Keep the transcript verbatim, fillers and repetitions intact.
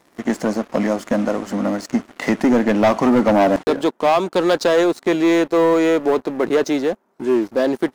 किस तरह से पॉली हाउस के अंदर शिमला मिर्च की खेती करके लाखों रुपए कमा रहे हैं। जब जो काम करना चाहे उसके लिए तो ये बहुत बढ़िया चीज है जी, बेनिफिट